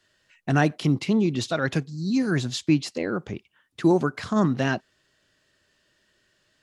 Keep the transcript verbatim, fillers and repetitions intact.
And I continued to stutter. I took years of speech therapy to overcome that